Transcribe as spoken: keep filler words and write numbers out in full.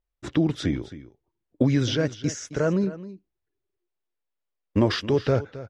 В Турцию? Уезжать из страны? Но что-то